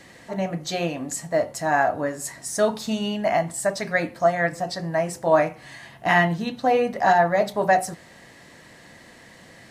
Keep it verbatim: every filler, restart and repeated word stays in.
the name of James that uh, was so keen and such a great player and such a nice boy. And he played uh, Reg Bovetsa.